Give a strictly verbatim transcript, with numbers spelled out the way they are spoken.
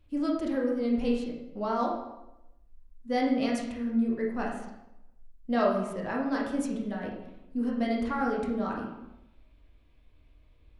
He looked at her with an impatient, "Well?" Then, in answer to her mute request, "No," he said, "I will not kiss you tonight. You have been entirely too naughty."